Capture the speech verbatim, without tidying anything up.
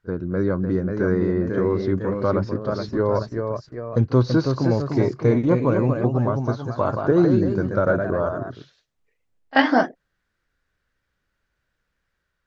del medio ambiente de ellos y por toda la situación. Entonces, como que quería poner un poco más de su parte e intentar ayudarlos. Ajá.